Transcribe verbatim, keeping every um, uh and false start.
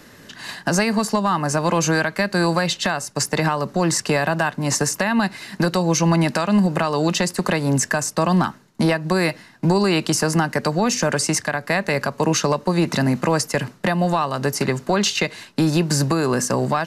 За його словами, за ворожою ракетою увесь час спостерігали польські радарні системи. До того ж, у моніторингу брала участь українська сторона. Якби були якісь ознаки того, що російська ракета, яка порушила повітряний простір, прямувала до цілі в Польщі, її б збили, зауважив